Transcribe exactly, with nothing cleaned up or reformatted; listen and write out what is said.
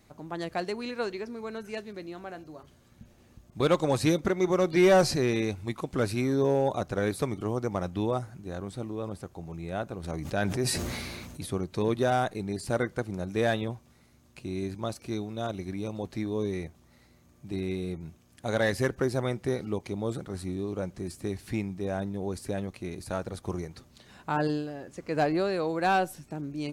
Acompaña alcalde Willy Rodríguez, muy buenos días, bienvenido a Marandúa. Bueno, como siempre, muy buenos días, eh, muy complacido a través de estos micrófonos de Marandúa de dar un saludo a nuestra comunidad, a los habitantes y sobre todo ya en esta recta final de año, que es más que una alegría, un motivo de, de agradecer precisamente lo que hemos recibido durante este fin de año o este año que estaba transcurriendo. Al secretario de Obras también,